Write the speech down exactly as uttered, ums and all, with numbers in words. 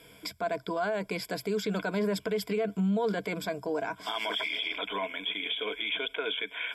per actuar aquest estiu, sinó que a més després triguen molt de temps en cobrar. Ah, sí, sí, naturalment, sí, això, això està desfet.